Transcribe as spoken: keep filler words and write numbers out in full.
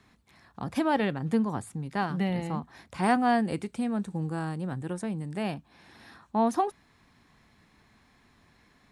어, 테마를 만든 것 같습니다. 네. 그래서 다양한 에듀테인먼트 공간이 만들어져 있는데 어, 성